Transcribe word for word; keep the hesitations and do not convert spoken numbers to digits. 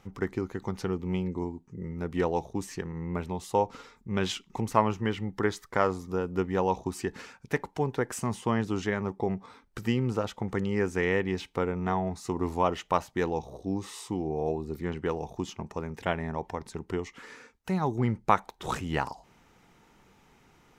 por aquilo que aconteceu no domingo na Bielorrússia, mas não só, mas começávamos mesmo por este caso da, da Bielorrússia. Até que ponto é que sanções do género como pedimos às companhias aéreas para não sobrevoar o espaço bielorrusso ou os aviões bielorrussos não podem entrar em aeroportos europeus, tem algum impacto real?